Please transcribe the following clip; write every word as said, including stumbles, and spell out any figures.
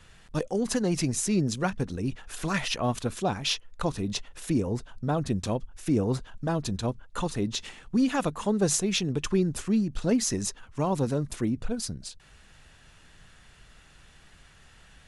By alternating scenes rapidly, flash after flash, cottage, field, mountaintop, field, mountaintop, cottage, we have a conversation between three places rather than three persons.